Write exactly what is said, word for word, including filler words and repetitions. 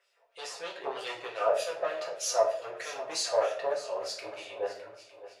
Es wird im Regionalverband Saarbrücken bis heute ausgegeben.